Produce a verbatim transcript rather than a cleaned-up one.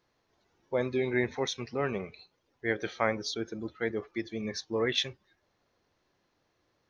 When doing reinforcement learning, we have to find a suitable trade-off between exploration